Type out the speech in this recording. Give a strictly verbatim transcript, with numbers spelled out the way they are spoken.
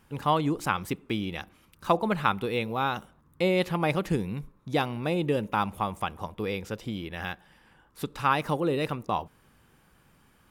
เขาอายุสามสิบปีเนี่ยเขาก็มาถามตัวเองว่าเอ๊ะทำไมเขาถึงยังไม่เดินตามความฝันของตัวเองสักทีนะฮะสุดท้ายเขาก็เลยได้คำตอบ